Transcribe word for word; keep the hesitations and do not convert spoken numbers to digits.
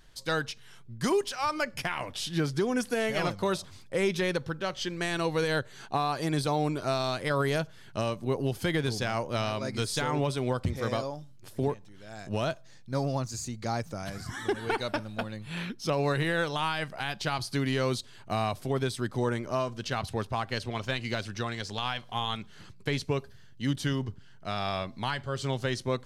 Sturch, Gooch on the couch, just doing his thing. Killing and, of course, A J, the production man over there uh, in his own uh, area. Uh, we'll, we'll figure this Ooh, out. Um, the sound so wasn't working pale. for about four. Can't do that. What? No one wants to see guy thighs when they wake up in the morning. So we're here live at Chop Studios uh, for this recording of the Chop Sports Podcast. We want to thank you guys for joining us live on Facebook, YouTube, uh, my personal Facebook,